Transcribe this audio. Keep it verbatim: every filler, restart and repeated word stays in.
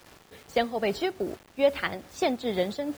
先后被拘捕、约谈、限制人身